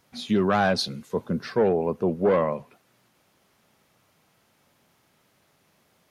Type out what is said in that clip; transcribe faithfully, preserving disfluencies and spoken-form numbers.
Urizen for control of the world.